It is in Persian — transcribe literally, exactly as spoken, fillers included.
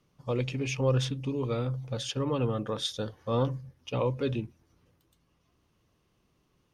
حالا که به شما رسید دروغه؟ پس چرا مال من راسته؟ ها؟ جواب بدین.